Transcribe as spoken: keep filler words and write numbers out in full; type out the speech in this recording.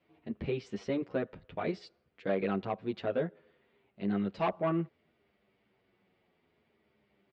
and paste the same clip twice, drag it on top of each other, and on the top one,